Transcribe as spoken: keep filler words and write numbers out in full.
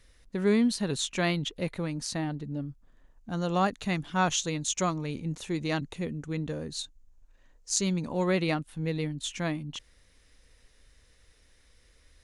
The rooms had a strange echoing sound in them, and the light came harshly and strongly in through the uncurtained windows, seeming already unfamiliar and strange.